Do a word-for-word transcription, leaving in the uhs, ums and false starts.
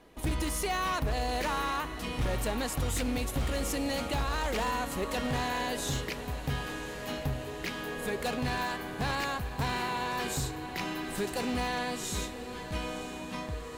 ፊት ሲያበራ በተመስጦ ስሜት ፍቅርን ስንጋራ ፍቅር ነሽ ፍቅር ነሽ ፍቅር ነሽ